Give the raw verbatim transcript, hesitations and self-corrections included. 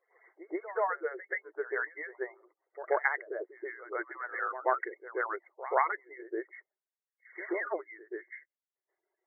These are the things that they're using for access to uh, doing their marketing. There was product usage, channel usage,